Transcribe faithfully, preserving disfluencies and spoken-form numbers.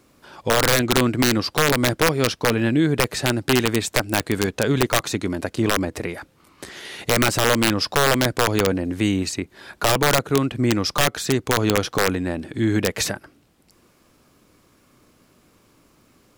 Orrengrund miinus kolme, Pohjoiskoillinen yhdeksän, pilvistä, näkyvyyttä yli kaksikymmentä kilometriä. Emäsalo miinus kolme, pohjoinen viisi, Kalboragrund miinus kaksi, Pohjoiskoillinen yhdeksän.